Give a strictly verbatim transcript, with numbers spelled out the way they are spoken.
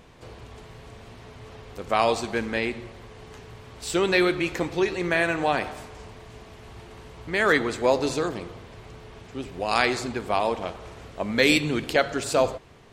The vows had been made. Soon they would be completely man and wife. Mary was well deserving. She was wise and devout, a, a maiden who had kept herself